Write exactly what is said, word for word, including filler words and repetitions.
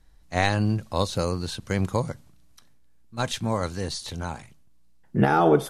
and also the Supreme Court. Much more of this tonight. Now it's